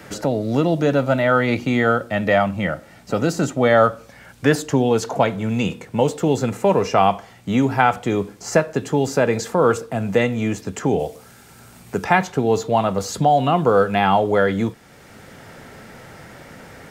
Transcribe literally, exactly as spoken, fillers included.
Still a little bit of an area here and down here. So this is where this tool is quite unique. Most tools in Photoshop, you have to set the tool settings first and then use the tool. The patch tool is one of a small number now where you